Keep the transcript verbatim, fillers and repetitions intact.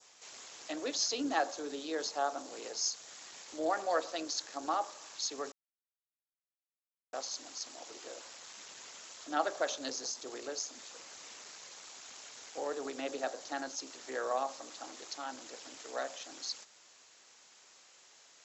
And we've seen that through the years, haven't we? As more and more things come up, see, we're adjustments in what we do. And now the question is, is do we listen to it? Or do we maybe have a tendency to veer off from time to time in different directions?